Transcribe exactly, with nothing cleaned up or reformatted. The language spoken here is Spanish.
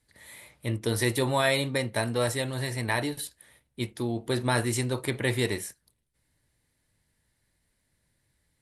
Entonces yo me voy a ir inventando hacia unos escenarios y tú pues más diciendo qué prefieres.